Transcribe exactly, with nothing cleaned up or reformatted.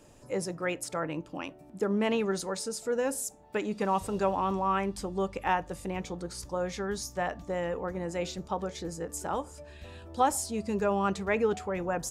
is a great starting point. There are many resources for this, but you can often go online to look at the financial disclosures that the organization publishes itself. Plus, you can go on to regulatory websites